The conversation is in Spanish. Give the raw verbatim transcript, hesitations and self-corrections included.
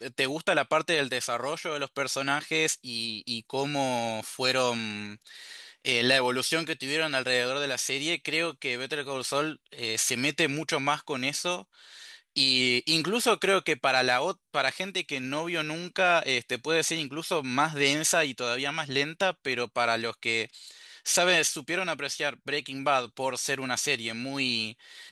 ¿te gusta la parte del desarrollo de los personajes y, y cómo fueron eh, la evolución que tuvieron alrededor de la serie? Creo que Better Call Saul eh, se mete mucho más con eso. Y incluso creo que para la ot- para gente que no vio nunca, este puede ser incluso más densa y todavía más lenta, pero para los que saben, supieron apreciar Breaking Bad por ser una serie muy